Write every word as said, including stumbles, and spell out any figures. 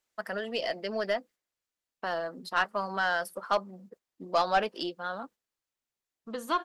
ما كانوش بيقدموا ده، فمش عارفة هما صحاب بأمارة ايه، فاهمة؟ بالظبط.